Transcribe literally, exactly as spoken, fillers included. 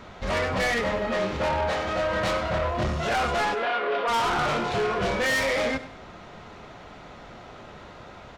Just a little while to me.